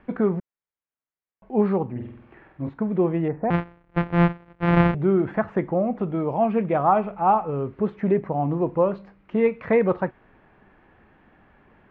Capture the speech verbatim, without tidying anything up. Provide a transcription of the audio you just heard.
ce que vous aujourd'hui. Donc ce que vous devriez faire, c'est de faire ses comptes, de ranger le garage à euh, postuler pour un nouveau poste qui est créer votre activité.